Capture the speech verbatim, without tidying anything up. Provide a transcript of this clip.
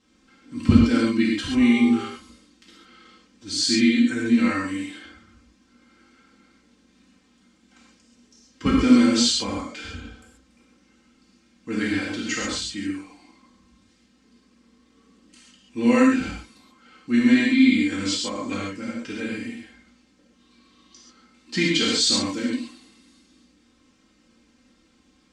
and put them between the sea and the army. Put them in a spot where they had to trust you. Lord, we may be in a spot like that today. Teach us something.